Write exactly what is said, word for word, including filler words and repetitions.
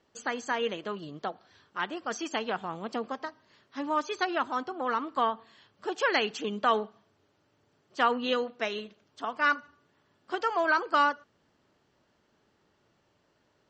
細細嚟到研讀啊呢個施洗約翰，我就覺得係施洗約翰都冇諗過佢出嚟傳道就要被坐監，佢都冇諗過